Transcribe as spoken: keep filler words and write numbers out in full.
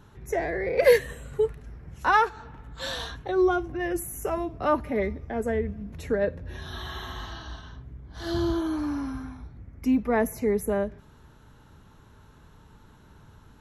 Terry. Ah, I love this so, okay, as I trip. Deep breaths, Tirsa.